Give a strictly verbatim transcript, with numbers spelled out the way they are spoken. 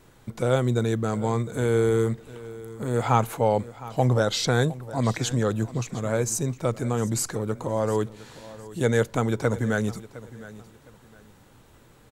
Minden évben van ö, ö, hárfa hangverseny, annak is mi adjuk most már a helyszínt, tehát én nagyon büszke vagyok arra, hogy ilyen értem, hogy a tegnapi megnyitott